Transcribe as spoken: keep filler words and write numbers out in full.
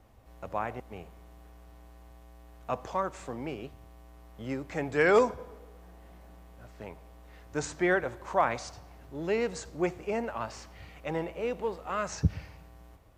Abide in me. Apart from me, you can do nothing. The Spirit of Christ lives within us and enables us